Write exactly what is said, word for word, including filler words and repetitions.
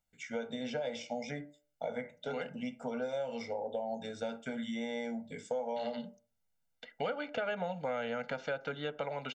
Tu as déjà échangé avec d'autres ouais. bricoleurs, genre dans des ateliers ou des forums? Mmh. Oui, oui, carrément. Ben, il y a un café atelier pas loin de